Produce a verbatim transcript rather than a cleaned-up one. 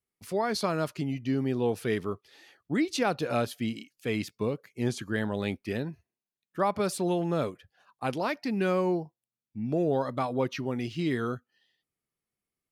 before I sign off, can you do me a little favor? Reach out to us via Facebook, Instagram, or LinkedIn. Drop us a little note. I'd like to know more about what you want to hear